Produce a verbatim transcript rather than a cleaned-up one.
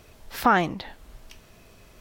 Find.